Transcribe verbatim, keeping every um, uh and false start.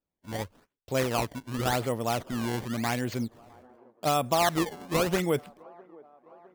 more play like he has over the last few years in the minors. And uh, Bob, the other thing with